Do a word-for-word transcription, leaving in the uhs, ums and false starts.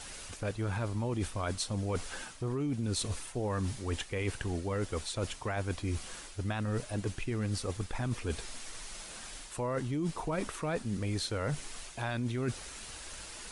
that you have modified somewhat the rudeness of form which gave to a work of such gravity the manner and appearance of a pamphlet. For you quite frightened me, sir, and your